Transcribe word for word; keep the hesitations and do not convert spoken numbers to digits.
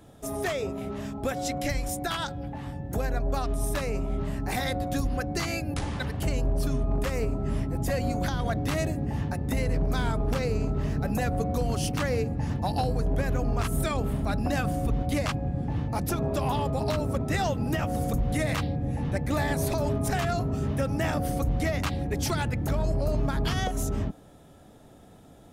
Fake, but you can't stop what I'm about to say. I had to do my thing, I'm a king today. And tell you how I did it, I did it my way. I never go astray, I always bet on myself, I never forget. I took the harbor over, they'll never forget. The glass hotel, they'll never forget. They tried to go on my ass,